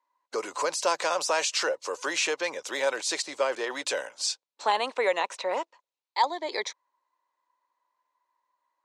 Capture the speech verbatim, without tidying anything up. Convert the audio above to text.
Go to quince.com slash trip for free shipping and three sixty-five day returns. Planning for your next trip? Elevate your trip.